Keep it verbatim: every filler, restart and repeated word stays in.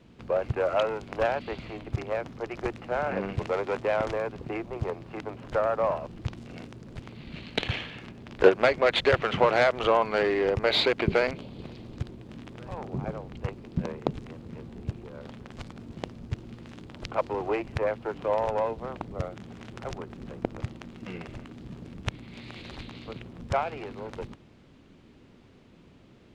But uh, other than that, they seem to be having pretty good times. Mm-hmm. We're going to go down there this evening and see them start off. Does it make much difference what happens on the uh, Mississippi thing? Oh, I don't think in the, in, in the uh, couple of weeks after it's all over, uh, I wouldn't think so. Mm. But Scotty is a little bit